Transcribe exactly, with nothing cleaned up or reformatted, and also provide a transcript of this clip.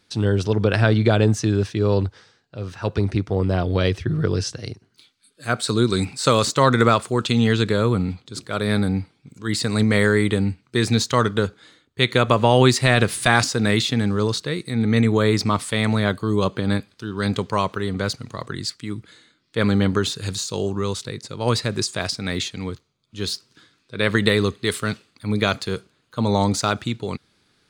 listeners a little bit of how you got into the field of helping people in that way through real estate. Absolutely. So I started about fourteen years ago and just got in and recently married, and business started to pick up. I've always had a fascination in real estate. In many ways, my family, I grew up in it through rental property, investment properties. A few family members have sold real estate. So I've always had this fascination with just that every day looked different, and we got to come alongside people and